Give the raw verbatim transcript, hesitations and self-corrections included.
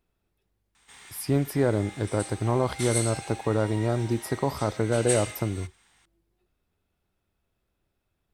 Zientziaren eta teknologiaren arteko eragina handitzeko jarrera ere hartzen du.